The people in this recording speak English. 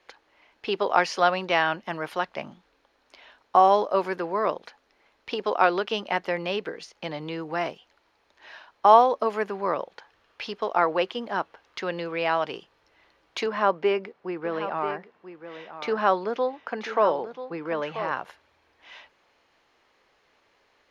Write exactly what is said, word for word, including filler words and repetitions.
People are slowing down and reflecting. All over the world, people are looking at their neighbors in a new way. All over the world, people are waking up to a new reality, to how big we really, are, big we really are, to how little control, how little we really control. have.